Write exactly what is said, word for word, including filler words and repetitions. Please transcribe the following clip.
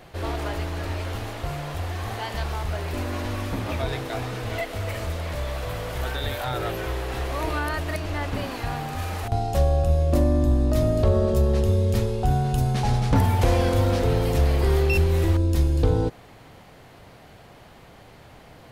Makabalik kami. Sana makabalik kami. Makabalik kami. Madaling araw. Oo nga, try natin yun.